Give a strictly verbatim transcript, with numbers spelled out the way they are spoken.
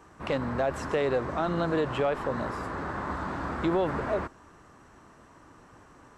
In that state of unlimited joyfulness, you will